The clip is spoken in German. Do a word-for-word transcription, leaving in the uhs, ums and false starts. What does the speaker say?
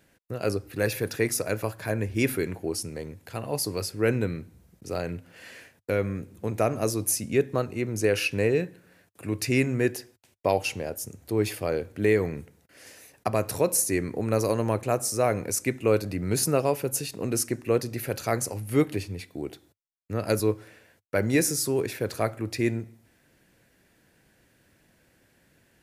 Also vielleicht verträgst du einfach keine Hefe in großen Mengen. Kann auch sowas random sein. Und dann assoziiert man eben sehr schnell Gluten mit Bauchschmerzen, Durchfall, Blähungen. Aber trotzdem, um das auch nochmal klar zu sagen, es gibt Leute, die müssen darauf verzichten und es gibt Leute, die vertragen es auch wirklich nicht gut. Also bei mir ist es so, ich vertrage Gluten